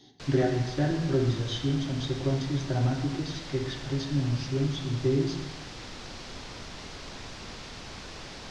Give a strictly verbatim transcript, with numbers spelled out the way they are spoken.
Realitzar improvisacions amb seqüències dramàtiques que expressen emocions i idees